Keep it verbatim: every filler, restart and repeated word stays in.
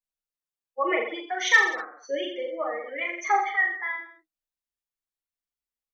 我每天都上网，所以给我流量超探班。